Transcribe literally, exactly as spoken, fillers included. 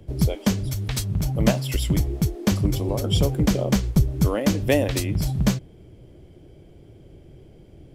sections. The master suite includes a large soaking tub, granite vanities,